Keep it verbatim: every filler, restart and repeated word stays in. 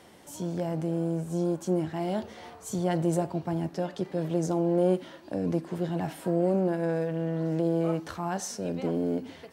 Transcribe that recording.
S'il y a des itinéraires, s'il y a des accompagnateurs qui peuvent les emmener euh, découvrir la faune, euh, les traces des,